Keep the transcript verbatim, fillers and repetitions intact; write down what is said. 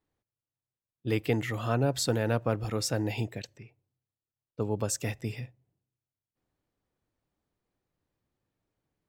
लेकिन रूहाना अब सुनैना पर भरोसा नहीं करती, तो वो बस कहती है,